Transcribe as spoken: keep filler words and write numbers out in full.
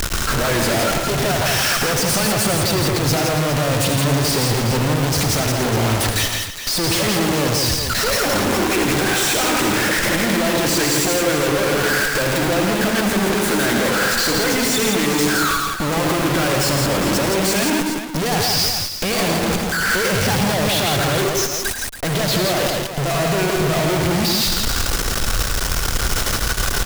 What is that? Well, it's a final frontier because I don't know about if you know this, but none of us gets out of here alive. So here it is. That's shocking. And you might just say, spoiler alert, that well, you're coming from a different angle. So what you're saying is, we're all going to die at some point. Is that what you're saying? Yes. And, it's not more shock, right? And guess what? The other, the other police